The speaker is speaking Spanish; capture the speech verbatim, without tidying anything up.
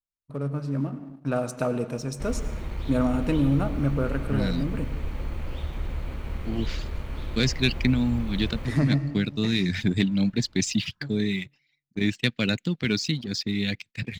acuerdo cómo se llama, las tabletas estas. Mi hermana tenía una, ¿me puede recordar el La, nombre? uf, ¿puedes creer que no? Yo tampoco me acuerdo de- del nombre específico de, de este aparato, pero sí, yo sé a qué te